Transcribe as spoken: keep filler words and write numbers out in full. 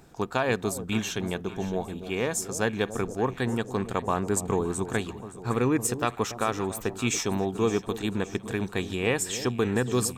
Кликає до збільшення допомоги ЄС задля приборкання контрабанди зброї з України. Гаврилица також каже у статті, що Молдові потрібна підтримка ЄС, щоб не дозволити